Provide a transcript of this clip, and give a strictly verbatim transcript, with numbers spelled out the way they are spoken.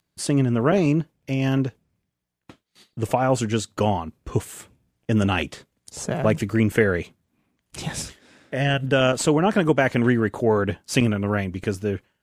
Singing in the Rain, and the files are just gone, poof, in the night. Sad. Like the Green Fairy. Yes. And uh, so we're not going to go back and re-record Singing in the Rain because the